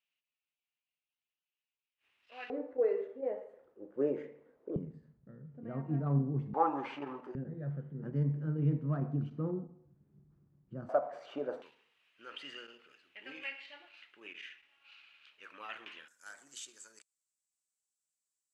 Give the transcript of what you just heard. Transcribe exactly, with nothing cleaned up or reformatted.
O Poejo, conhece? O Poejo? Conheço. E dá, e dá um gosto. Bom no cheiro. Onde a gente vai, que eles estão, já sabe que se cheira. Não precisa de coisa. Então como é que chama? Poejo. É como a arruda. A arruda chega a